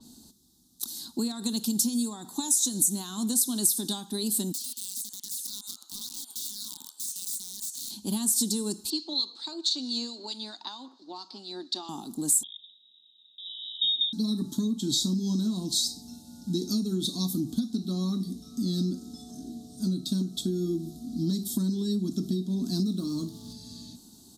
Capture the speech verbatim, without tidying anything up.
We are going to continue our questions now. This one is for Doctor Ethan. It has to do with people approaching you when you're out walking your dog. Listen. The dog approaches someone else. The others often pet the dog in an attempt to make friendly with the people and the dog.